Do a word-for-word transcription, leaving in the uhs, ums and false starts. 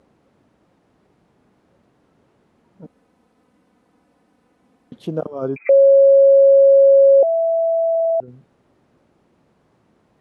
İki ne var?